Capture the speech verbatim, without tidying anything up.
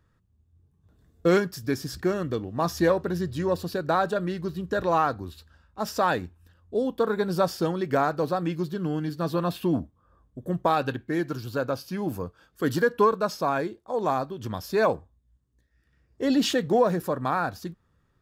Antes desse escândalo, Maciel presidiu a Sociedade Amigos de Interlagos, a S A I, outra organização ligada aos Amigos de Nunes na Zona Sul. O compadre Pedro José da Silva foi diretor da S A I ao lado de Maciel. Ele chegou a reformar,